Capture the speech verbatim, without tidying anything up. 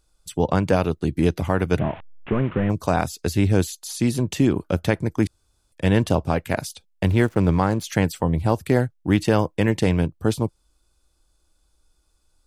will undoubtedly be at the heart of it all. Join Graham Class as he hosts Season two of Technically, an Intel podcast, and hear from the minds transforming healthcare, retail, entertainment, personal